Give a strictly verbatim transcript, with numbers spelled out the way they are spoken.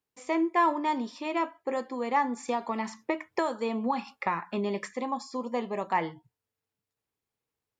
Presenta una ligera protuberancia con aspecto de muesca en el extremo sur del brocal.